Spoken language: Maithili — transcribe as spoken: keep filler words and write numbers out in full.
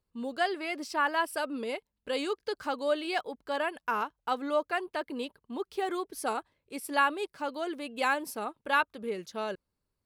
मुगल वेधशालासबमे प्रयुक्त खगोलीय उपकरण आ अवलोकन तकनीक मुख्य रूपसँ इस्लामी खगोल विज्ञानसँ प्राप्त भेल छल।